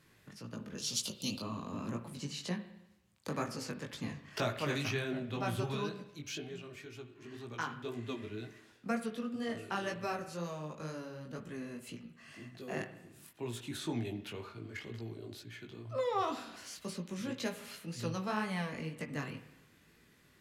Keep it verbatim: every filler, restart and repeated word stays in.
Bardzo dobry. Z ostatniego roku widzieliście? To bardzo serdecznie Tak, polecam. Ja widziałem Dom bardzo zły trud... i przymierzam się, żeby, żeby zobaczyć A. Dom dobry. Bardzo trudny, ale bardzo e, dobry film. Do w polskich sumień trochę, myślę, odwołujących się do... No, sposobu życia, funkcjonowania i tak dalej.